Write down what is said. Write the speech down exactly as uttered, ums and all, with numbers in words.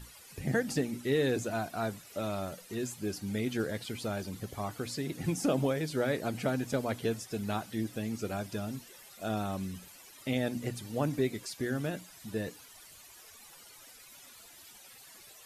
parenting is I, I've uh, is this major exercise in hypocrisy in some ways, right? I'm trying to tell my kids to not do things that I've done, um, and it's one big experiment that